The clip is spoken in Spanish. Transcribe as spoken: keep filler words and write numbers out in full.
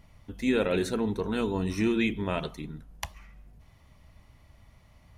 prometida realizar un torneo con Judy Martin.